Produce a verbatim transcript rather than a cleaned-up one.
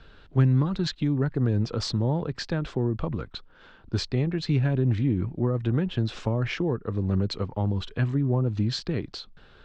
When Montesquieu recommends a small extent for republics, the standards he had in view were of dimensions far short of the limits of almost every one of these states.